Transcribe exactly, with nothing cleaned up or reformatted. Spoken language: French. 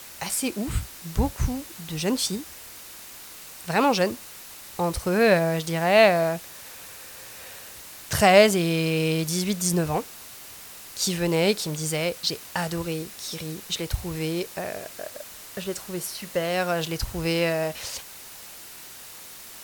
assez ouf, beaucoup de jeunes filles, vraiment jeunes, entre, euh, je dirais, euh, treize et dix-huit dix-neuf ans, qui venaient, qui me disaient « J'ai adoré Kiri, je l'ai trouvé, euh, je l'ai trouvé super, je l'ai trouvé... Euh,